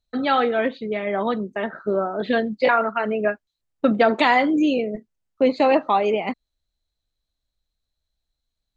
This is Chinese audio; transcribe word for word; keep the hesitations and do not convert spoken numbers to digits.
尿一段时间，然后你再喝，说这样的话那个会比较干净，会稍微好一点。